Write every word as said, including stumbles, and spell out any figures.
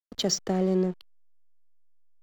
Сталина.